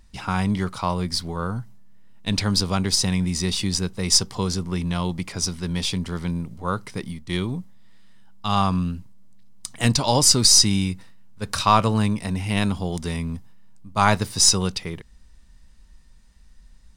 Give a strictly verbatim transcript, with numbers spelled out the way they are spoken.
behind your colleagues were in terms of understanding these issues that they supposedly know because of the mission-driven work that you do. Um, and to also see the coddling and hand-holding by the facilitator.